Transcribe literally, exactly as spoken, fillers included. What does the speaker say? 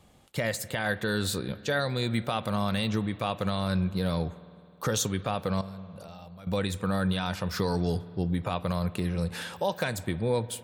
cast of characters. You know, Jeremy will be popping on, Angel will be popping on, you know, Chris will be popping on. Uh, my buddies Bernard and Yash, I'm sure, will will be popping on occasionally. All kinds of people. We'll